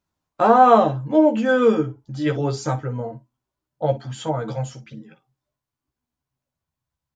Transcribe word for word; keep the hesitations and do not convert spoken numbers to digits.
Ah! mon Dieu! dit Rose simplement, en poussant un grand soupir.